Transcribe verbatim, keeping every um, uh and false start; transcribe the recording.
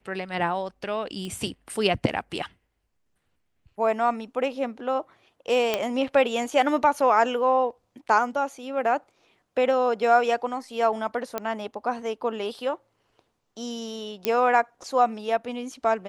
problema era otro y sí, fui a terapia. Bueno, a mí, por ejemplo, eh, en mi experiencia no me pasó algo tanto así, ¿verdad? Pero yo había conocido a una persona en épocas de colegio y yo era su amiga principalmente.